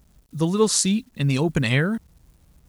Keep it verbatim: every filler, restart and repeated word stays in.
The little seat in the open air?